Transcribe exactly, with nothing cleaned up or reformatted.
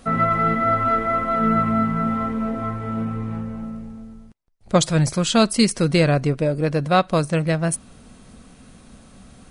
Poštovani slušalci, studija Radio Beograda dva pozdravlja vas.